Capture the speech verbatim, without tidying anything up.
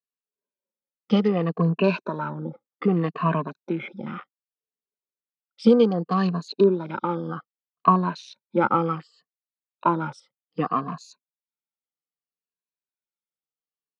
Kevyenä kuin kehtolaulu, kynnet harovat tyhjää. Sininen taivas yllä ja alla, alas ja alas, alas ja alas.